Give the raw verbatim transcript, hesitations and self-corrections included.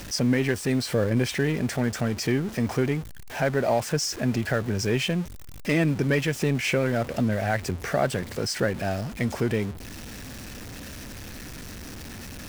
some major themes for our industry in twenty twenty-two, including hybrid office and decarbonization, and the major themes showing up on their active project list right now, including